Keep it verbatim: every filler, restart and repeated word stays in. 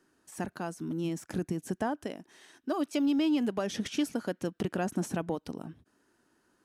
сарказм, не скрытые цитаты. Но, тем не менее, на больших числах это прекрасно сработало.